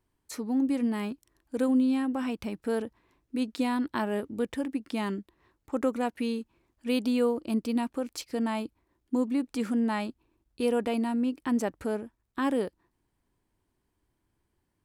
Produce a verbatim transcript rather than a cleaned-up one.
सुबुं बिरनाय, रौनिया बाहायथायफोर, बिगियान आरो बोथोर बिगियान, फट'ग्राफी, रेडिय' एन्टेनाफोर थिखोनाय, मोब्लिब दिहुन्नाय, एर'डायनामिक आनजादफोर आरो